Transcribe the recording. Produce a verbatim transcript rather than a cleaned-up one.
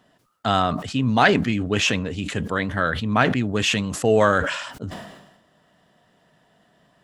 Um, he might be wishing that he could bring her. He might be wishing for